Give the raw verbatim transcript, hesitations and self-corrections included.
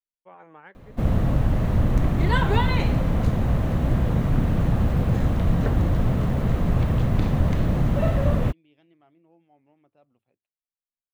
طبعًا معاك جدًا. You're not running. مين بيغني مع مين وهم عمرهم ما اتقابلوا في حتة.